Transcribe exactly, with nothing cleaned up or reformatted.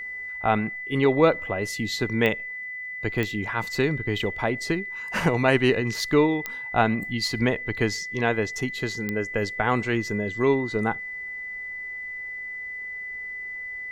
Um, in your workplace, you submit because you have to and because you're paid to, or maybe in school, um, you submit because, you know, there's teachers and there's, there's boundaries and there's rules and that.